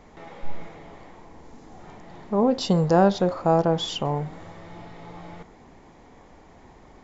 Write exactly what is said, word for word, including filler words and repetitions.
очень даже хорошо